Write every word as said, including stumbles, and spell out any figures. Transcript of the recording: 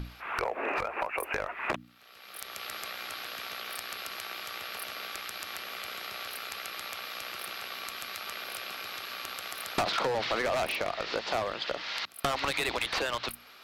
Golf, uh, Marshall Sierra. That's cool. Have you got that shot of the tower and stuff? I'm gonna get it when you turn onto